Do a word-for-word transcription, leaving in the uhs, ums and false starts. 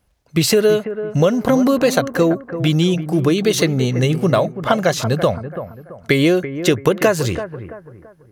बिसोरो मोनफ्रोमबो बेसादखौ बिनि गुबै बेसेननि नैगुनाव फानगासिनो दं। बेयो जोबोद गाज्रि।